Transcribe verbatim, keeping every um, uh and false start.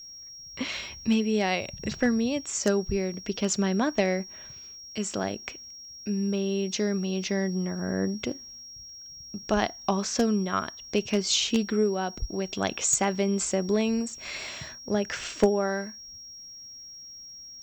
Maybe I, for me, it's so weird because my mother is like major, major nerd, but also not, because she grew up with like seven siblings, like four